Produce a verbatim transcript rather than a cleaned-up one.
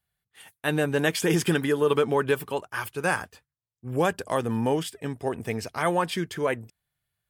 And then the next day is going to be a little bit more difficult after that. What are the most important things? I want you to identify